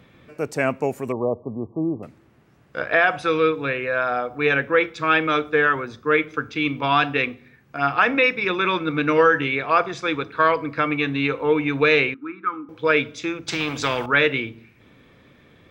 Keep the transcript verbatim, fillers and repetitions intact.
the tempo for the rest of your season. Uh, absolutely. Uh, we had a great time out there. It was great for team bonding. Uh, I may be a little in the minority. Obviously, with Carleton coming in the O U A, we don't play two teams already.